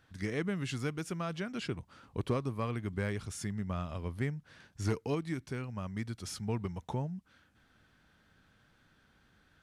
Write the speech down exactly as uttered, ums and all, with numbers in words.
מתגאה בהם, ושזה בעצם האג'נדה שלו. אותו הדבר לגבי היחסים עם הערבים, זה עוד יותר מעמיד את השמאל במקום